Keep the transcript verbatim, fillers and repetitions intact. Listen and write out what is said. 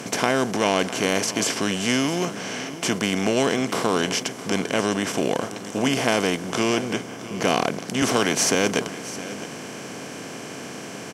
The entire broadcast is for you to be more encouraged than ever before. We have a good God. You've heard it said that